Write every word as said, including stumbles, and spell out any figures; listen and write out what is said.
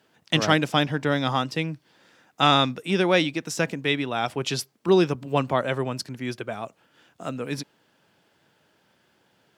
and right. trying to find her during a haunting. Um, but either way, you get the second baby laugh, which is really the one part everyone's confused about. Um, is